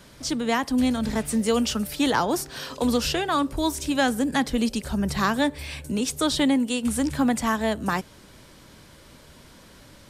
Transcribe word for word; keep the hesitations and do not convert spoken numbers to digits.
Bewertungen und Rezensionen schon viel aus. Umso schöner und positiver sind natürlich die Kommentare. Nicht so schön hingegen sind Kommentare meist